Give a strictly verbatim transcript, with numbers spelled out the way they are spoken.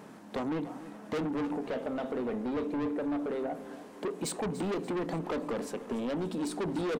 तो हमें ten volt को क्या करना पड़ेगा, डीएक्टिवेट करना पड़ेगा। तो इसको डीएक्टिवेट हम कब कर सकते हैं, यानी कि इसको डी